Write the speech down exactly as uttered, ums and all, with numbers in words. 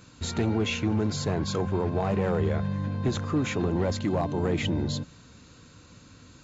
Distinguish human sense over a wide area is crucial in rescue operations.